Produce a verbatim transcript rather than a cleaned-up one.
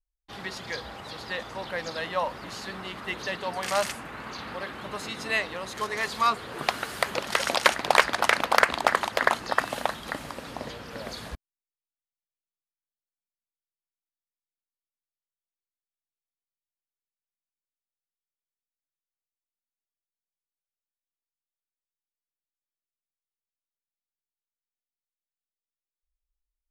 厳しく、そして後悔のないよう一瞬に生きていきたいと思います。これ今年いちねんよろしくお願いします。